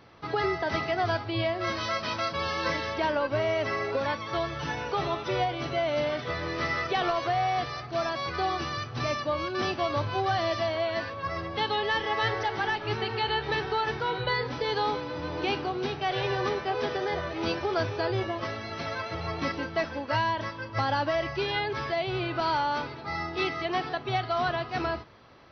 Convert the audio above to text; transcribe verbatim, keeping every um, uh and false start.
Cuenta de que nada tienes, ya lo ves, corazón, como pierdes. Ya lo ves, corazón, que conmigo no puedes. Te doy la revancha para que te quedes mejor convencido que con mi cariño nunca sé tener ninguna salida. Quisiste jugar para ver quién se iba, y si en esta pierdo ahora, ¿qué más?